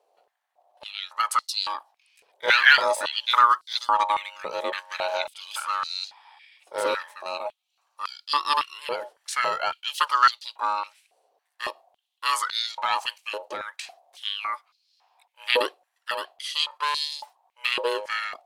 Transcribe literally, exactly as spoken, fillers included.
That's up to you. Yeah, yeah, so you get her for the meeting or anything that I have to, so, so, uh, sure. So, uh, for the right people, it is a, I think, the third tier, and it, and it should be maybe the